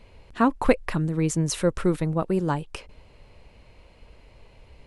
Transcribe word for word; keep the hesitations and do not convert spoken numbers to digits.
How quick come the reasons for approving what we like.